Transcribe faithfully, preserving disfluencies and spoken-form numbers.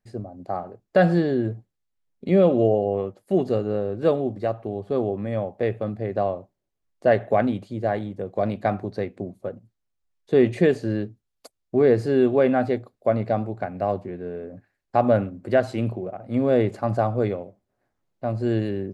是蛮大的。但是因为我负责的任务比较多，所以我没有被分配到在管理替代役的管理干部这一部分，所以确实我也是为那些管理干部感到觉得他们比较辛苦啦，因为常常会有像是